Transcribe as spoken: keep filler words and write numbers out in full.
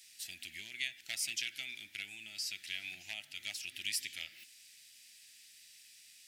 Sfântul Gheorghe, ca să încercăm împreună să creăm o hartă gastroturistică